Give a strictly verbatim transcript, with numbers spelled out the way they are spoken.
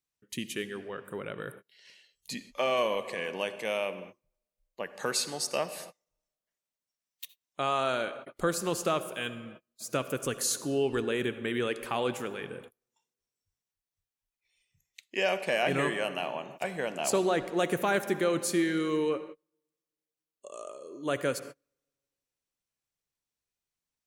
teaching or work or whatever. Do, oh, okay. Like, um, like personal stuff? Uh, personal stuff and stuff that's like school related, maybe like college related. Yeah, okay. I you hear know? you on that one. I hear on that so one. So like, like if I have to go to uh, like a